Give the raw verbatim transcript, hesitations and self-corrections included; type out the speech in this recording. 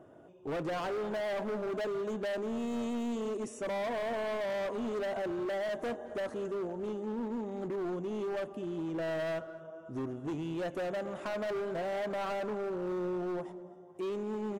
وجعلناه هدى لبني إسرائيل ألا تتخذوا من دوني وكيلا ذرية من حملنا مع نوح إن